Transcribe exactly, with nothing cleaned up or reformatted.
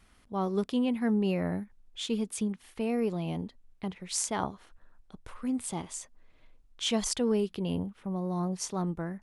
While looking in her mirror, she had seen fairyland and herself, a princess, just awakening from a long slumber.